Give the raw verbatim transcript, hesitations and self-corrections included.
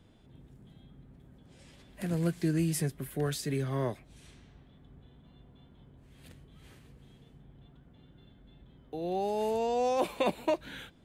Haven't looked through these since before City Hall. Oh!